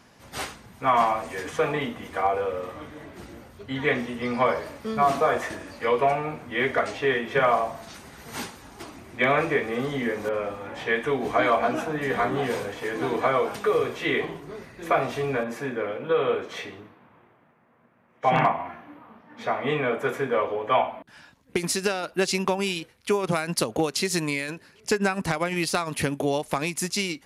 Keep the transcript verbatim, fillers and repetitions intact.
那也顺利抵达了伊甸基金会。嗯、那在此由衷也感谢一下连恩典连议员的协助，还有韩世玉韩议员的协助，还有各界善心人士的热情帮忙，响应了这次的活动。秉持着热心公益，救国团走过七十年，正当台湾遇上全国防疫之际，